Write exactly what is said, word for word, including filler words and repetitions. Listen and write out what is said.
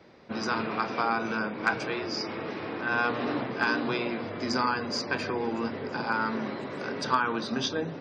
Design Rafale batteries, um, and we've designed special um, tyre with Michelin.